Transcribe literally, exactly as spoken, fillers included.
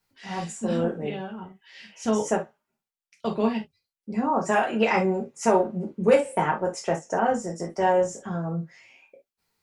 Absolutely. Yeah. So, So oh, go ahead. no, so yeah, and so with that, what stress does is it does um,